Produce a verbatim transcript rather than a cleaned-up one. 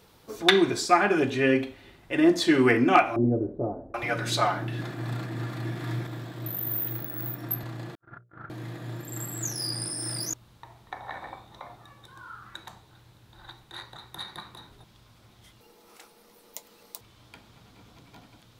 through the side of the jig and into a nut on the other side. On the other side.